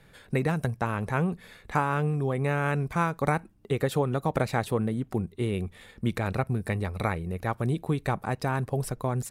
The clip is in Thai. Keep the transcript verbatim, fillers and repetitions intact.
ในด้านต่างๆทั้งทางหน่วยงานภาครัฐเอกชนแล้วก็ประชาชนในญี่ปุ่นเองมีการรับมือกันอย่างไรนะครับวันนี้คุยกับอาจารย์พงศกร